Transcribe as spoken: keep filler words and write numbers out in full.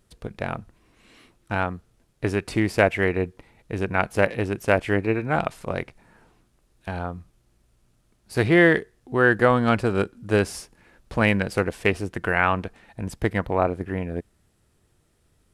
put down. Um, is it too saturated? Is it not set? Is it saturated enough? Like, um, so here we're going onto the this plane that sort of faces the ground, and it's picking up a lot of the green.